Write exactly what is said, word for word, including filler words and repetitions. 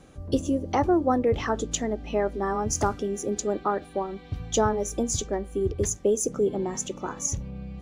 If you've ever wondered how to turn a pair of nylon stockings into an art form, Jana's Instagram feed is basically a masterclass.